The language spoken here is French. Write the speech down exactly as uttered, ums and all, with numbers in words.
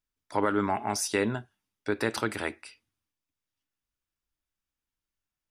Probablement ancienne, peut-être grecque.